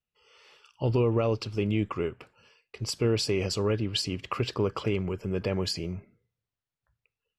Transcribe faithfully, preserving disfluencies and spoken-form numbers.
Although a relatively new group, Conspiracy has already received critical acclaim within the demo scene.